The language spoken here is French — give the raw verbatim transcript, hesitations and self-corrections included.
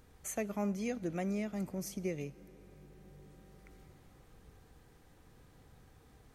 S'agrandir de manière inconsidérée.